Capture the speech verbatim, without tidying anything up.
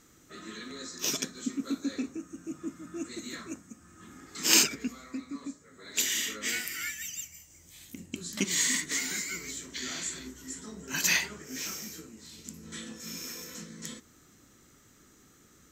e Geremia settecentocinquantasei. Vediamo. Prepara una nostra, quella che sicuramente.